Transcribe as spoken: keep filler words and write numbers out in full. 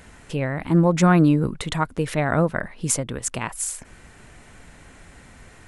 here and we'll join you to talk the affair over, he said to his guests.